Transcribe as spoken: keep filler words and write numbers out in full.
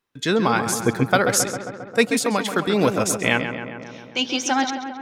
legitimize the Confederacy. Thank you so much for being with us, Anne. Thank you so much.